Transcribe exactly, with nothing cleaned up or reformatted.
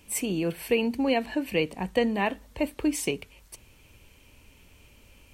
Ti yw'r ffrind mwyaf hyfryd a dyna'r peth pwysig.